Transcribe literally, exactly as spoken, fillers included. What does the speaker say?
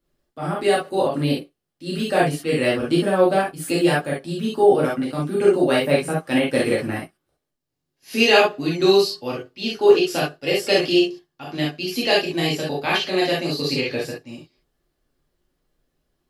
वहाँ पे आपको अपने टीवी का डिस्प्ले ड्राइवर दिख रहा होगा। इसके लिए आपका टीवी को और अपने कंप्यूटर को वाईफाई के साथ कनेक्ट करके रखना है। फिर आप विंडोज और पी को एक साथ प्रेस करके अपने पीसी का कितना हिस्सा को कास्ट करना चाहते हैं उसको सिलेक्ट कर सकते हैं।